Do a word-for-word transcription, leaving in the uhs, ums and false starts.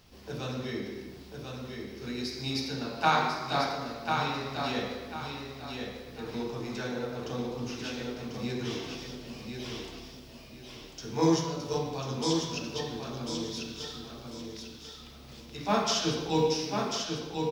Ewangelium, Ewangelium, które jest miejsce na tak, tak, tak, tak, nie, nie, nie. Jak było powiedziane na początku, musi się na tym nie drogi. Czy można dwom Panu, można dwom Panu, i patrzy w oczy, patrzy w oczy.